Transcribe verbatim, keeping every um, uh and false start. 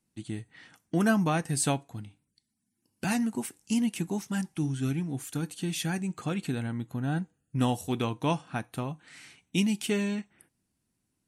دیگه اونم باید حساب کنی. بعد میگفت اینو که گفت من دوزاریم افتاد که شاید این کاری که دارن میکنن ناخودآگاه حتی اینه که